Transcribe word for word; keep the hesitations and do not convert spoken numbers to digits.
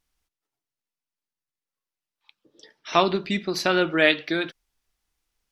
How do people celebrate Good